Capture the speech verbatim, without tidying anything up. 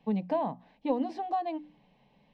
보니까 이 어느 순간엔